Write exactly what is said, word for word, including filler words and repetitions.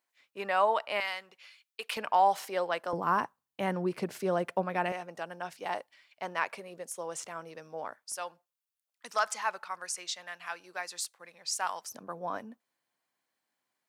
you know, and it can all feel like a lot. And we could feel like, oh my God, I haven't done enough yet. And that can even slow us down even more. So I'd love to have a conversation on how you guys are supporting yourselves, number one.